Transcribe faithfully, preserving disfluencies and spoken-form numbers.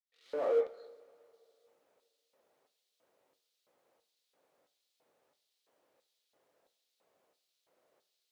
ايه رأيك؟